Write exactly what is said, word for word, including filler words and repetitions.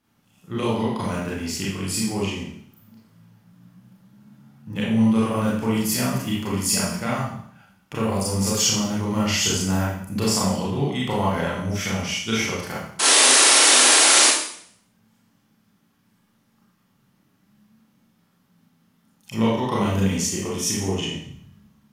Logo komendantskiej Policji w Łodzi. Nieumundurowany policjant i policjantka prowadzą zatrzymanego mężczyznę do samochodu i pomagają mu wsiąść do środka. Logo Komendy Miejskiej Policji w Łodzi.